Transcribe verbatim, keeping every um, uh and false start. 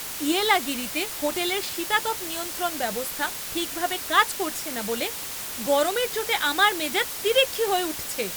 ইয়েলাগিরিতে হোটেলের শীতাতপ নিয়ন্ত্রণ ব্যবস্থা ঠিকভাবে কাজ করছে না বলে গরমের চোটে আমার মেজাজ তিরিক্ষি হয়ে উঠছে।